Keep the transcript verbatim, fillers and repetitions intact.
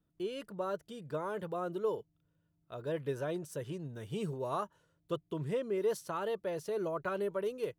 एक बात की गांठ बांध लो, अगर डिज़ाइन सही नहीं हुआ, तो तुम्हें मेरे सारे पैसे लौटाने पड़ेंगे।